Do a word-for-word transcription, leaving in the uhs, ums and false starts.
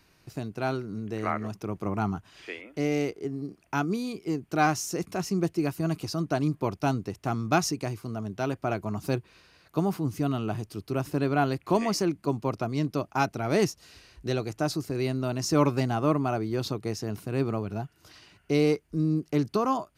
central de claro. nuestro programa. Sí. Eh, a mí, eh, tras estas investigaciones que son tan importantes, tan básicas y fundamentales para conocer cómo funcionan las estructuras cerebrales, cómo sí. es el comportamiento a través de lo que está sucediendo en ese ordenador maravilloso que es el cerebro, ¿verdad? Eh, el toro